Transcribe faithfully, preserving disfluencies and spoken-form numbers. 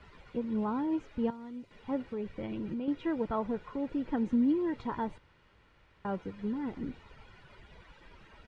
It lies beyond everything. Nature, with all her cruelty, comes nearer to us crowds of men.